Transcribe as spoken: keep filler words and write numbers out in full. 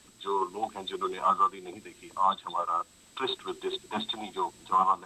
जो लोग हैं जिन्होंने आज़ादी नहीं देखी, आज हमारा ट्रिस्ट विद डेस्टिनी जो जवाहरलाल